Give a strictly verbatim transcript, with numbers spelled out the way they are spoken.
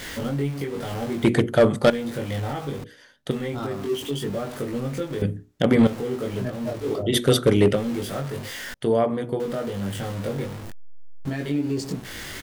ना देख के बताना कि टिकट कब अरेंज कर लेना आप। तो मैं एक बार हाँ दोस्तों से बात कर लूँ, मतलब अभी मैं कॉल कर मैं लेता हूँ, करता तो हूँ। डिस्कस कर लेता हूँ उनके साथ। तो आप मेरे को बता देना शाम तक। मैं अभी लिस्ट